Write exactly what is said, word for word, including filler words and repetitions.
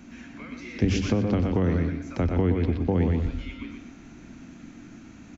Ты что такой, такой тупой?